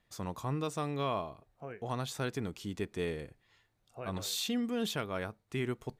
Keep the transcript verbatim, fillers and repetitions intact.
その神田さんがお話しされてるのを聞いてて、はい、あの新聞社がやっているポッ